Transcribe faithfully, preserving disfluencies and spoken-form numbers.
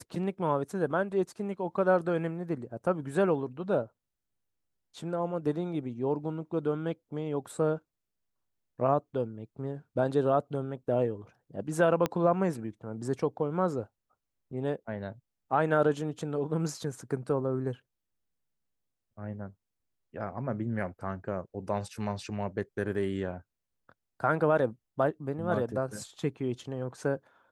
etkinlik muhabbeti de bence etkinlik o kadar da önemli değil. Ya tabii güzel olurdu da. Şimdi ama dediğin gibi yorgunlukla dönmek mi yoksa rahat dönmek mi? Bence rahat dönmek daha iyi olur. Ya biz araba kullanmayız büyük ihtimal. Bize çok koymaz da. Yine Aynen. aynı aracın içinde olduğumuz için sıkıntı olabilir. Aynen. Ya ama bilmiyorum kanka. O dansçı mansçı muhabbetleri de iyi ya. Kanka var ya ba- beni var ya Cumartesi. dans çekiyor içine yoksa